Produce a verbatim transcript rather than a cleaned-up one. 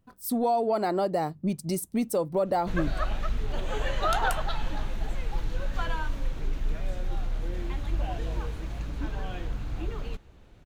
swore one another with the spirit of brotherhood.